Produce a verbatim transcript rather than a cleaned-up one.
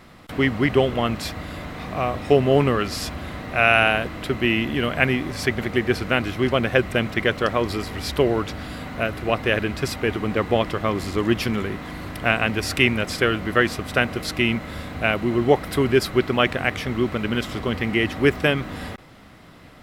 We we don't want uh, homeowners uh, to be, you know, any significantly disadvantaged. We want to help them to get their houses restored uh, to what they had anticipated when they bought their houses originally. Uh, and the scheme that's there will be a very substantive scheme. Uh, we will work through this with the MICA Action Group, and the Minister is going to engage with them.